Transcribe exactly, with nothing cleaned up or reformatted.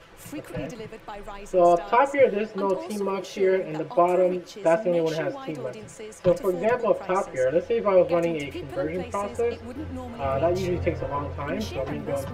frequently okay. delivered by rising so up top here, there's no team marks here, and the bottom, that's the only one that has team marks. So for example, up top here, let's say if I was running a conversion process, uh, that usually takes a long time, so we can go into